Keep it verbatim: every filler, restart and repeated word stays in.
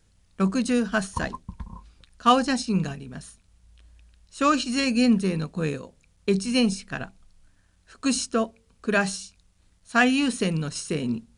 ろくじゅうはっさい。顔写真があります。消費税減税の声を越前市から、福祉と暮らし最優先の市政に